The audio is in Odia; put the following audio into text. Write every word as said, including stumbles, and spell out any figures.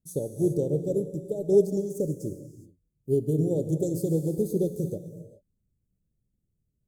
ସବୁ ଦରକାରୀ ଟୀକା ଡୋଜ୍ ନେଇ ସାରିଛି। ଏବେ ମୁଁ ଅଧିକାଂଶ ରୋଗଠୁ ସୁରକ୍ଷିତ।